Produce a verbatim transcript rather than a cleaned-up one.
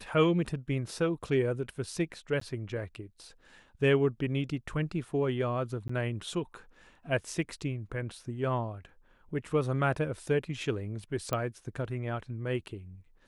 At home it had been so clear that for six dressing jackets there would be needed twenty-four yards of nain sook at sixteen pence the yard, which was a matter of thirty shillings besides the cutting out and making,